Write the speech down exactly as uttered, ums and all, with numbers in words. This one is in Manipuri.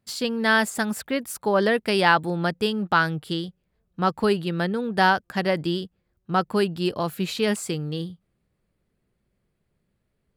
ꯁꯤꯡꯅ ꯁꯪꯁꯀ꯭ꯔꯤꯠ ꯁ꯭ꯀꯣꯂꯔ ꯀꯌꯥꯕꯨ ꯃꯇꯦꯡ ꯄꯥꯡꯈꯤ, ꯃꯈꯣꯏꯒꯤ ꯃꯅꯨꯡꯗ ꯈꯔꯗꯤ ꯃꯈꯣꯏꯒꯤ ꯑꯣꯐꯤꯁ꯭ꯌꯦꯜꯁꯤꯡꯅꯤ꯫